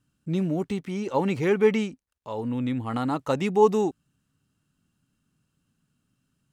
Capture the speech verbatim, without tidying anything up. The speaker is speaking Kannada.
ನಿಮ್ ಒ.ಟಿ.ಪಿ. ಅವ್ನಿಗ್ ಹೇಳ್ಬೇಡಿ. ಅವ್ನು ನಿಮ್ ಹಣನ ಕದೀಬೋದು.